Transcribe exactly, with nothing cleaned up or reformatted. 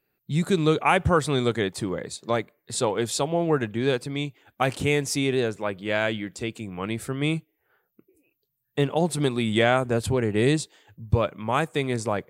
you can look, I personally look at it two ways. Like, so if someone were to do that to me, I can see it as like, yeah, you're taking money from me. And ultimately, yeah, that's what it is. But my thing is like,